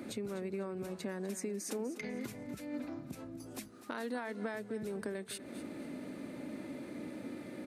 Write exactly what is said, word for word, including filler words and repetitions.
watching my video on my channel. See you soon. I'll write back with new collection.